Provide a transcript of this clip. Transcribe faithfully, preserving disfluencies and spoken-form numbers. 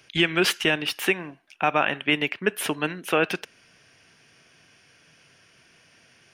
Ihr müsst ja nicht singen, aber ein wenig mitsummen solltet